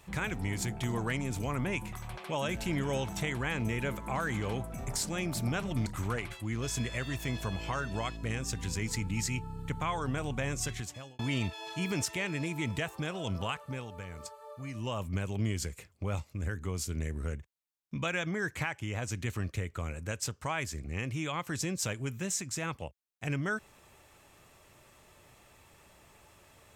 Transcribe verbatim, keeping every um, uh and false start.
kind of music do Iranians want to make? Well, eighteen-year-old Tehran native Ario exclaims metal is great. We listen to everything from hard rock bands such as A C D C to power metal bands such as Helloween, even Scandinavian death metal and black metal bands. We love metal music. Well, there goes the neighborhood. But Amir Kaki has a different take on it that's surprising, and he offers insight with this example. An American